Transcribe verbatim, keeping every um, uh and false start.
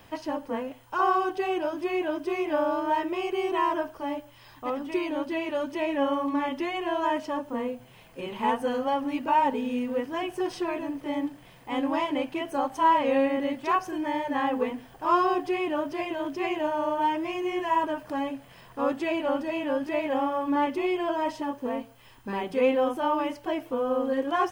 I shall play. Oh, dreidel, dreidel, dreidel, I made it out of clay. Oh, dreidel, dreidel, dreidel, my dreidel I shall play. It has a lovely body with legs so short and thin, and when it gets all tired, it drops and then I win. Oh, dreidel, dreidel, dreidel, I made it out of clay. Oh, dreidel, dreidel, dreidel, my dreidel I shall play. My dreidel's always playful, it loves